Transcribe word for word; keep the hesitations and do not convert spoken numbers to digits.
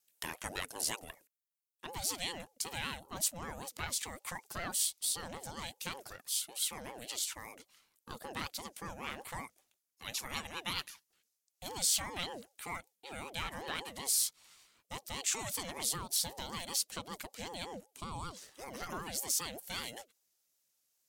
Doctor Michael Ziegler. I'm visiting today once more with Pastor Kurt Klaus, son of the late Ken Klaus, whose sermon we just heard. Welcome back to the program, Kurt. Thanks for having me back. In the sermon, Kurt, you know, Dad reminded us that the truth and the results of the latest public opinion poll are not always the same thing.